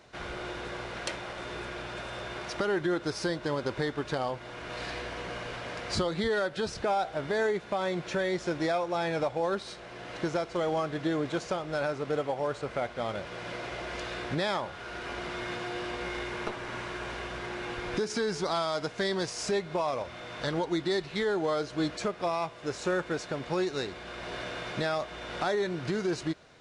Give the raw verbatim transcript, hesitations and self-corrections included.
It's better to do it with the sink than with a paper towel. So here I've just got a very fine trace of the outline of the horse, because that's what I wanted to do, with just something that has a bit of a horse effect on it. Now, this is uh, the famous Sig bottle, and what we did here was we took off the surface completely. Now, I didn't do this before.